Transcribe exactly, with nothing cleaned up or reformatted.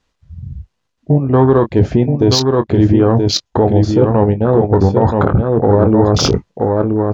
Un logro que Finn describió como ser nominado por un Oscar o algo así.